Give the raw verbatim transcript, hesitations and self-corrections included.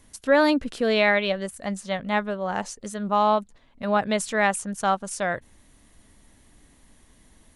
The thrilling peculiarity of this incident, nevertheless, is involved in what Mister S himself asserts.